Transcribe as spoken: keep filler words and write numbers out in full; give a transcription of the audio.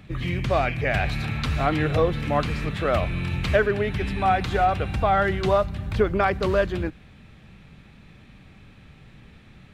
You podcast. I'm your host, Marcus Luttrell. Every week, it's my job to fire you up, to ignite the legend.